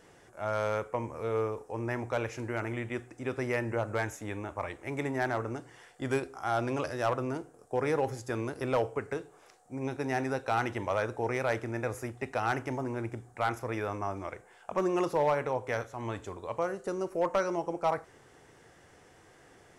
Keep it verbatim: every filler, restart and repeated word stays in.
ഇപ്പം ഒന്നേ മുക്കാൽ ലക്ഷം രൂപയാണെങ്കിൽ ഇരുപത്തി ഇരുപത്തയ്യായിരം രൂപ അഡ്വാൻസ് ചെയ്യുമെന്ന് പറയും. എങ്കിലും ഞാൻ അവിടുന്ന് ഇത് നിങ്ങൾ അവിടുന്ന് കൊറിയർ ഓഫീസിൽ ചെന്ന് എല്ലാം ഒപ്പിട്ട് നിങ്ങൾക്ക് ഞാനിത് കാണിക്കുമ്പോൾ, അതായത് കൊറിയർ അയക്കുന്നതിൻ്റെ റെസിപ്റ്റ് കാണിക്കുമ്പോൾ നിങ്ങൾ എനിക്ക് ട്രാൻസ്ഫർ ചെയ്ത് തന്നാന്ന് പറയും. അപ്പോൾ നിങ്ങൾ സ്വാഭാവികമായിട്ട് ഓക്കെ സമ്മതിച്ചു കൊടുക്കും. അപ്പോൾ ചെന്ന് ഫോട്ടോ ഒക്കെ നോക്കുമ്പോൾ കറക്റ്റ്